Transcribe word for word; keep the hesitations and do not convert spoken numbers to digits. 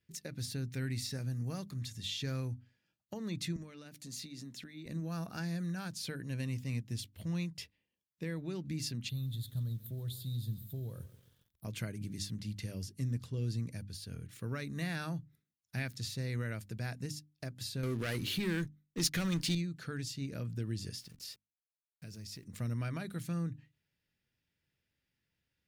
It's episode thirty-seven. Welcome to the show. Only two more left in season three, and while I am not certain of anything at this point, there will be some changes coming for season four. I'll try to give you some details in the closing episode. For right now, I have to say right off the bat, this episode right here is coming to you courtesy of The Resistance. As I sit in front of my microphone,